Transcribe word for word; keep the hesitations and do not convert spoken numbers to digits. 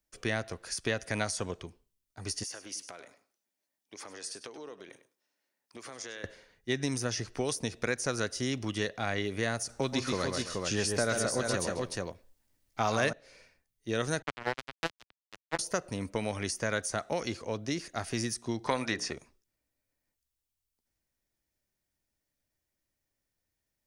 v piatok, z piatka na sobotu, aby ste sa vyspali. Dúfam, že ste to urobili. Dúfam, že jedným z vašich pôstnych predsavzatí bude aj viac oddychovať, oddychovať čiže starať sa o telo. O telo. Ale je rovnako ostatným pomohli starať sa o ich oddych a fyzickú kondíciu.